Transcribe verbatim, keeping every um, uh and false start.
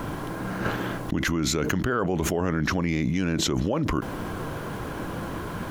which was uh, comparable to four hundred twenty-eight units of one per